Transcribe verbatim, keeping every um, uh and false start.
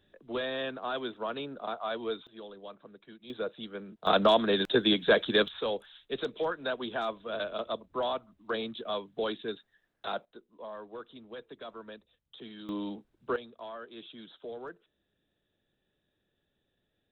When I was running, I, I was the only one from the Kootenays that's even uh, nominated to the executive. So it's important that we have a, a broad range of voices that are working with the government to bring our issues forward.